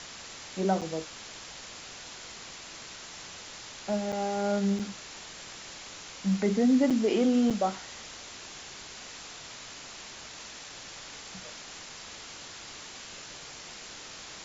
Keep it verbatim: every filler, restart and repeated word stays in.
يلخبط. أم... بتنزل بإيه البحر؟